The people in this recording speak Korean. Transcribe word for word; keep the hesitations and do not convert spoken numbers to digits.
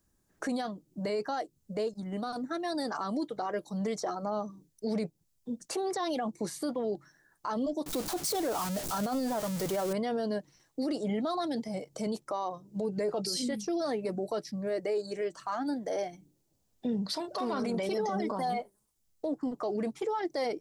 그냥 내가 내 일만 하면은 아무도 나를 건들지 않아. 우리 팀장이랑 보스도 아무것도 터치를 안, 안 하는 사람들이야. 왜냐면은 우리 일만 하면 되, 되니까. 뭐 내가 몇 시에 출근하는 이게 뭐가 중요해. 내 일을 다 하는데. 응, 성과만 내면 되는 거 아니야? 어, 그러니까 우린 필요할 때